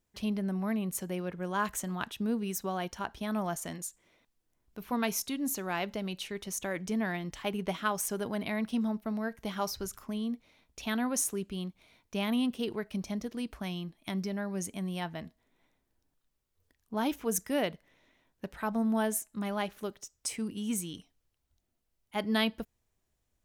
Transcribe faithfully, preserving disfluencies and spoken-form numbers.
entertained in the morning so they would relax and watch movies while I taught piano lessons. Before my students arrived, I made sure to start dinner and tidied the house so that when Aaron came home from work, the house was clean, Tanner was sleeping, Danny and Kate were contentedly playing, and dinner was in the oven. Life was good. The problem was my life looked too easy. At night